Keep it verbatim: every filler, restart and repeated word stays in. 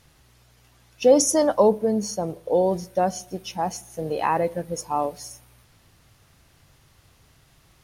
Jason opens some old dusty chests in the attic of his house.